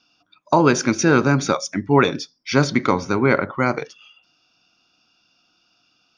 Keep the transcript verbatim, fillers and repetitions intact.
always consider themselves important just because they wear a cravat.